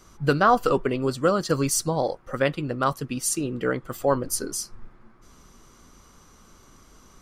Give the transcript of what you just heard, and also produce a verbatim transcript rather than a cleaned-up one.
The mouth opening was relatively small, preventing the mouth to be seen during performances.